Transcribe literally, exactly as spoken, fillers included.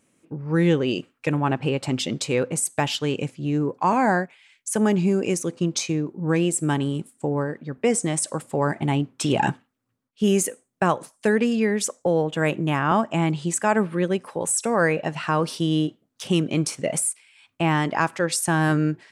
really going to want to pay attention to, especially if you are someone who is looking to raise money for your business or for an idea. He's about thirty years old right now, and he's got a really cool story of how he came into this. And after some